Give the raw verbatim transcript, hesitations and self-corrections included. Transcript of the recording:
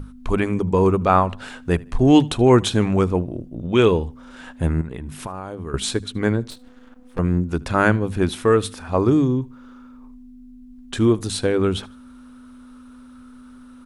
Putting the boat about, they pulled towards him with a will, and in five or six minutes from the time of his first halloo, two of the sailors